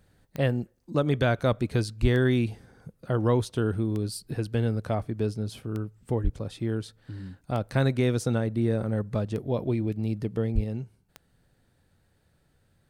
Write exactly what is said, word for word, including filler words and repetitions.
And let me back up, because Gary, our roaster, who is, has been in the coffee business for forty plus years, mm-hmm. uh, kind of gave us an idea on our budget, what we would need to bring in.